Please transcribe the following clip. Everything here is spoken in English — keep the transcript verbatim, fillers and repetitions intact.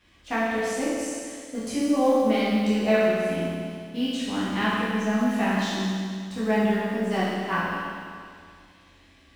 Chapter six. The two old men do everything, each one after his own fashion, to render Cosette happy.